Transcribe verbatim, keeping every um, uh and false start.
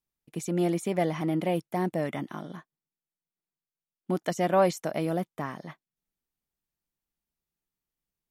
Tekisi mieli sivellä hänen reittään pöydän alla. Mutta se roisto ei ole täällä.